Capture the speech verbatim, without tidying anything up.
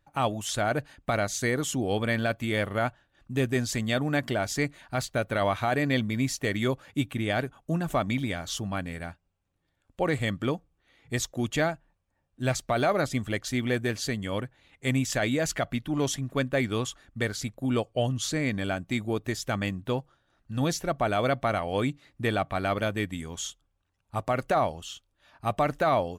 a usar para hacer su obra en la tierra, desde enseñar una clase hasta trabajar en el ministerio y criar una familia a su manera. Por ejemplo, escucha las palabras inflexibles del Señor en Isaías capítulo cincuenta y dos, versículo once en el Antiguo Testamento, nuestra palabra para hoy de la palabra de Dios. Apartaos, apartaos,